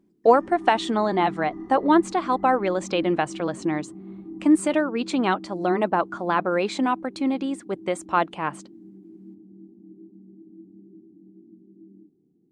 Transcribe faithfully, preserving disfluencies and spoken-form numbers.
or professional in Everett that wants to help our real estate investor listeners, consider reaching out to learn about collaboration opportunities with this podcast.